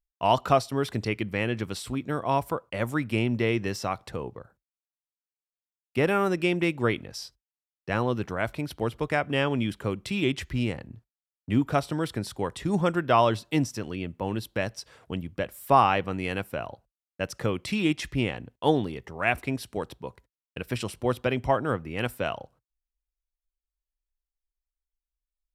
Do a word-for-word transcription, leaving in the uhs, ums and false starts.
All customers can take advantage of a sweetener offer every game day this October. Get in on the game day greatness. Download the DraftKings Sportsbook app now and use code T H P N. New customers can score two hundred dollars instantly in bonus bets when you bet five on the N F L. That's code T H P N, only at DraftKings Sportsbook, an official sports betting partner of the N F L.